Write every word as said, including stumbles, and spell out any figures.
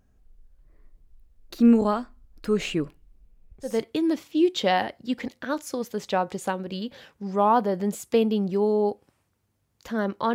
Kimura Toshio. So that in the future, you can outsource this job to somebody rather than spending your time on